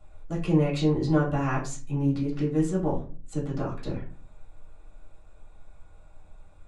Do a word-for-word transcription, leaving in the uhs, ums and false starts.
"The connection is not perhaps immediately visible," said the doctor.